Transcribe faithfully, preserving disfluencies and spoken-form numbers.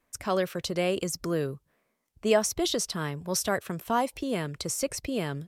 color for today is blue. The auspicious time will start from five p m to six p m